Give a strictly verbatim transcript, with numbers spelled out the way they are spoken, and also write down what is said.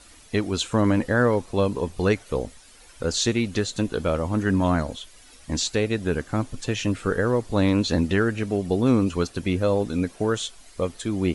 It was from an Aero Club of Blakeville, a city distant about a hundred miles, and stated that a competition for aeroplanes and dirigible balloons was to be held in the course of two weeks.